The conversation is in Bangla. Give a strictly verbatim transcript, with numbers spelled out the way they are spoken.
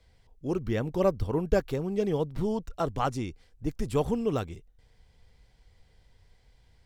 ওর ব্যায়াম করার ধরনটা কেমন জানি অদ্ভুত আর বাজে, দেখতে জঘন্য লাগে।